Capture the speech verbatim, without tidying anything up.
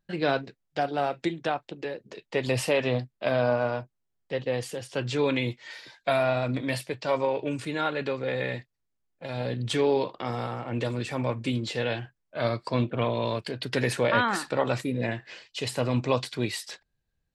pratica, d- dalla build-up de- de- delle serie, eh, delle s- stagioni, eh, mi mi aspettavo un finale dove eh, Joe eh, andiamo, diciamo, a vincere eh, contro t- tutte le sue ex, Ah, però alla fine c'è stato un plot twist.